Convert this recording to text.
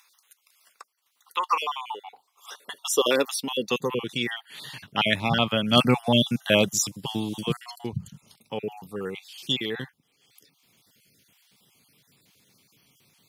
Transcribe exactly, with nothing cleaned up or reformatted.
Totoro. So I have a small Totoro here. I have another one that's blue over here.